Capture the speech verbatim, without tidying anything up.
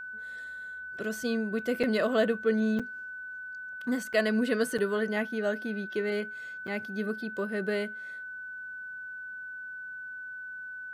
Prosím, buďte ke mně ohleduplní. Dneska nemůžeme si dovolit nějaký velký výkyvy, nějaký divoký pohyby.